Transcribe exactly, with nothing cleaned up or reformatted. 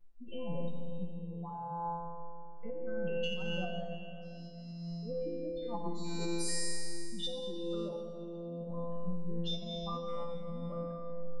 he added, after a while, "Go yonder to my brother. If he withdraws the peace, he shall be a earl, and a lord, and a rich and a powerful, and a